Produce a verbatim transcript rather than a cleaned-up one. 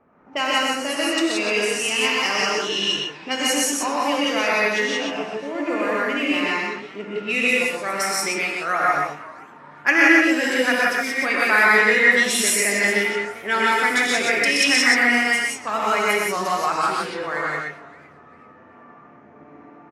one thousand seven Toyota Sienna L E. Now this is an all-wheel drive version of a four-door minivan with a beautiful frost-snake curl. Underneath the hood you have a three point five liter V six engine, and on the front you have daytime running lights, fog lights, as well as locking keyboard.